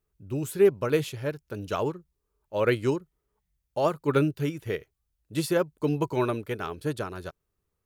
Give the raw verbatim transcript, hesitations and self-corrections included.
دوسرے بڑے شہر تنجاور، اورئیور اور کڈنتھئی تھے جسے اب کمبکونم کے نام سے جانا جاتا ہے۔